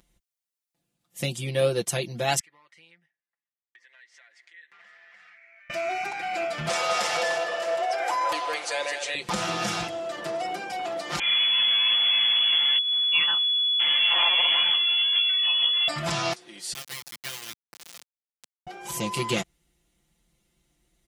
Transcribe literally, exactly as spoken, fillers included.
Think you know the Titan basketball team? He's a nice-sized kid. He brings energy. Think again.